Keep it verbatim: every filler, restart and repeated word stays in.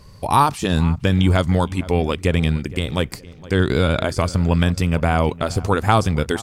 option, then you have more people like getting in the game. Like there, uh, I saw some lamenting about uh, supportive housing, that there's